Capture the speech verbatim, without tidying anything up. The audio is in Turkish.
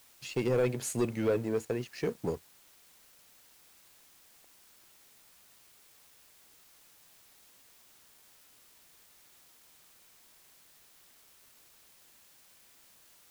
şey herhangi bir sınır güvenliği vesaire hiçbir şey yok mu?